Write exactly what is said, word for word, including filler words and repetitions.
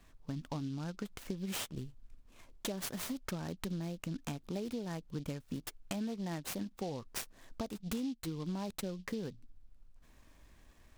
went on Margaret feverishly, just as I tried to make them act ladylike with their feet and their knives and forks, but it didn't do a mite of good.